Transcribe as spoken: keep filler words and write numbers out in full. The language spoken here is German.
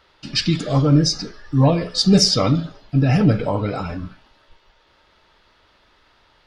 stieg Organist Roy Smithson an der Hammond-Orgel ein.